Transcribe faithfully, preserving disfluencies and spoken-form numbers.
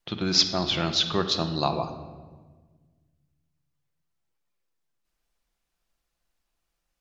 to the dispenser and squirt some lava.